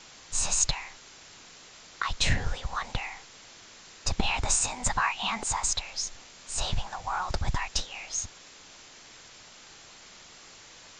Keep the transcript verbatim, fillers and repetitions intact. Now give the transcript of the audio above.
Sister, I truly wonder, to bear the sins of our ancestors, saving the world with our tears.